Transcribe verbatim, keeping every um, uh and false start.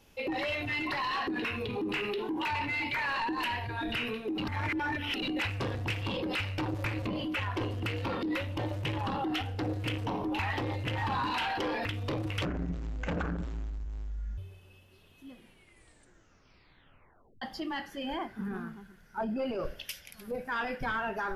अच्छी मार्क्स से है। हाँ। और ये लो, ये साढ़े चार हजार